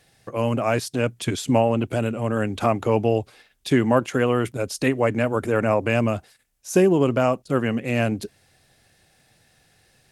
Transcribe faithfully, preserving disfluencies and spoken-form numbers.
owned I S N P to small independent owner and Tom Coble to Mark Trailers, that statewide network there in Alabama. Say a little bit about Servium and